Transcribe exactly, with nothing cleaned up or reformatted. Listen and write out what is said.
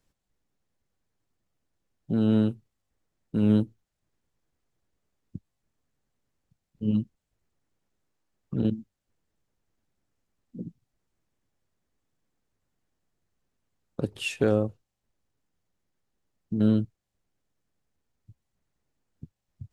हम्म। हम्म। हम्म। हम्म। अच्छा। हम्म।